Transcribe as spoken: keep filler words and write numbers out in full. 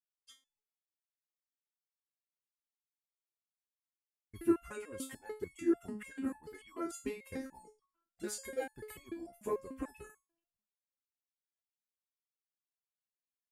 If your printer is connected to your computer with a U S B cable, disconnect the cable from the printer.